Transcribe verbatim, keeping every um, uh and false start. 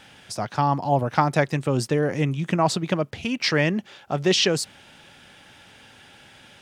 dot com. All of our contact info is there, and you can also become a patron of this show.